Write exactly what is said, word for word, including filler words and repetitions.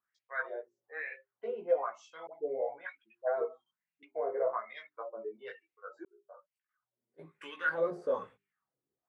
Maria, é, tem relação com o aumento de casos e com o agravamento da pandemia aqui no Brasil? Tem toda a relação.